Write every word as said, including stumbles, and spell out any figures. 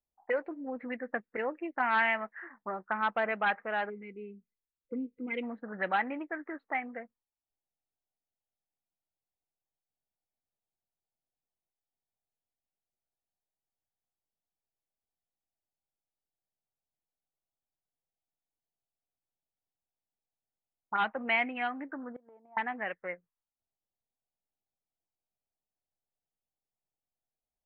हो तो पूछ भी तो सकते हो कि कहाँ है, अ, कहाँ पर है, बात करा दो मेरी। तुम तुम्हारी मुंह से तो जबान नहीं निकलती उस टाइम पे। हाँ तो मैं नहीं आऊंगी, तो मुझे लेने आना घर पे।